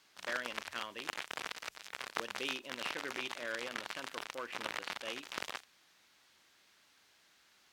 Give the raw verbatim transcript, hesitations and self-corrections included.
Berrien County, would be in the sugar beet area in the central portion of the state.